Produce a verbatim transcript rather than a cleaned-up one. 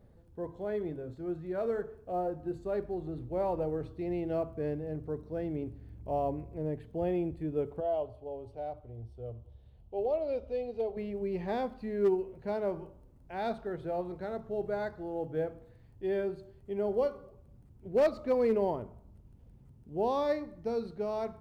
proclaiming this. There was the other uh, disciples as well that were standing up and, and proclaiming um, and explaining to the crowds what was happening. So, but one of the things that we, we have to kind of ask ourselves and kind of pull back a little bit is, you know, what what's going on? Why does God